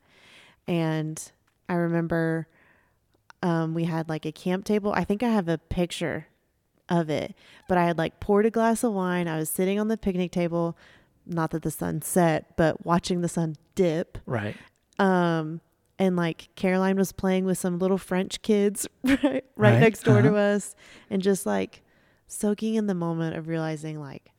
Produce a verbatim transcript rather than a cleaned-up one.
And I remember um, we had like a camp table. I think I have a picture of it, but I had like poured a glass of wine. I was sitting on the picnic table, not that the sun set, but watching the sun dip. Right. Um, and like Caroline was playing with some little French kids right, right, right. next door uh-huh. to us, and just like soaking in the moment of realizing like